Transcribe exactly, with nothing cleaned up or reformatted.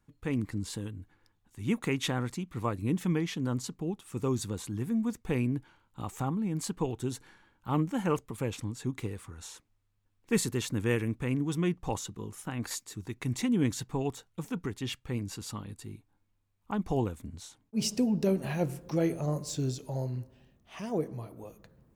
pain concern. The U K charity providing information and support for those of us living with pain, our family and supporters, and the health professionals who care for us. This edition of Airing Pain was made possible thanks to the continuing support of the British Pain Society. I'm Paul Evans. We still don't have great answers on how it might work.